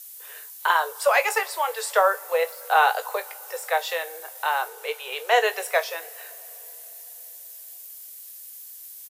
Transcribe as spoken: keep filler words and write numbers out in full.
Um, so I guess I just wanted to start with uh, a quick discussion, um, maybe a meta discussion